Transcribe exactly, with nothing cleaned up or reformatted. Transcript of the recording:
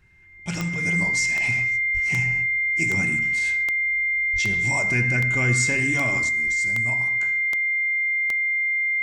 Потом повернулся и говорит: «Чего ты такой серьезный, сынок?»